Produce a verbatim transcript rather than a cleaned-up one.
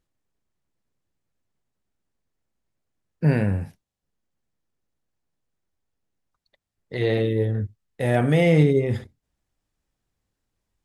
Mm. E, e a me